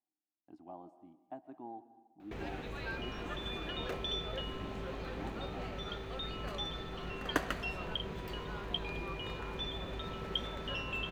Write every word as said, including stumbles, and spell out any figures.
as well as the ethical, legal...